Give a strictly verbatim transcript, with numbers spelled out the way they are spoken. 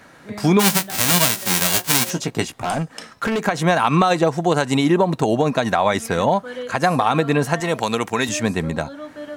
분홍색 배너가 있습니다. 오프닝 추측 게시판. 클릭하시면 안마의자 후보 사진이 일 번부터 오 번까지 나와 있어요. 가장 마음에 드는 사진의 번호를 보내주시면 됩니다.